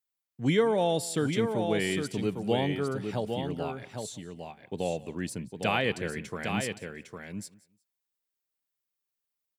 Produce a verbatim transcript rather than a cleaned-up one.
We are all searching are for all ways searching to live longer, to live healthier, longer lives. healthier lives. With all of the recent dietary, the recent trends, dietary trends,